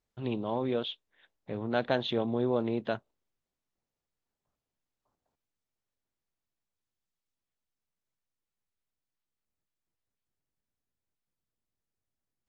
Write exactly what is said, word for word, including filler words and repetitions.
Ni novios. Es una canción muy bonita.